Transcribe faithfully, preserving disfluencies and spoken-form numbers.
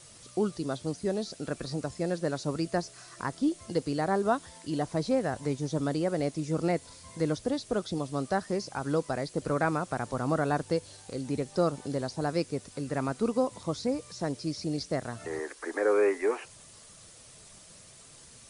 últimas funciones, representaciones de las obritas Aquí, de Pilar Alba, y La Falleda, de Josep María Benet y Jornet. De los tres próximos montajes habló para este programa, para Por Amor al Arte, el director de la Sala Beckett, el dramaturgo José Sanchís Sinisterra. El primero de ellos